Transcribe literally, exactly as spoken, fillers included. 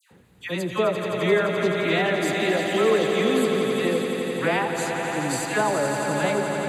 James Cook, mere Christianity, a fluid used rats in the cellar to make